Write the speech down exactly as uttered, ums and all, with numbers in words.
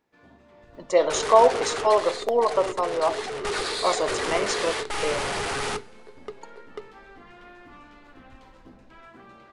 In teleskoop is folle gefoeliger foar ljocht as it minsklik bin.